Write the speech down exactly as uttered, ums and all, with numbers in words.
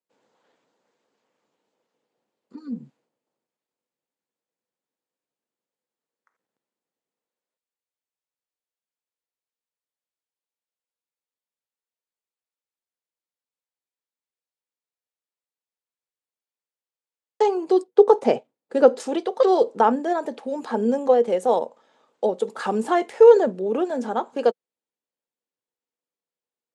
음. 도 똑같아. 그러니까 둘이 똑같고 남들한테 도움 받는 거에 대해서 어 좀 감사의 표현을 모르는 사람? 그러니까